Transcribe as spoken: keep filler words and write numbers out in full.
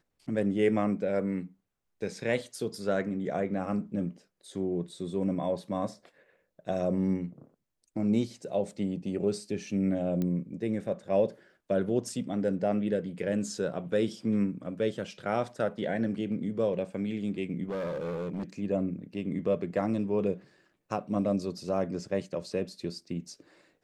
wenn jemand ähm, das Recht sozusagen in die eigene Hand nimmt zu, zu so einem Ausmaß ähm, und nicht auf die, die juristischen ähm, Dinge vertraut, weil wo zieht man denn dann wieder die Grenze, ab welchem, ab welcher Straftat, die einem gegenüber oder Familien gegenüber, äh, Mitgliedern gegenüber begangen wurde, hat man dann sozusagen das Recht auf Selbstjustiz.